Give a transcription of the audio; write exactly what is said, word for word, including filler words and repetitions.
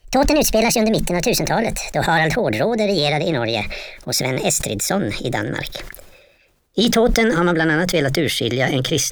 Tåten utspelar sig under mitten av tusentalet då Harald Hårråde regerade i Norge och Sven Estridsson i Danmark. I Tåten har man bland annat velat urskilja en kristen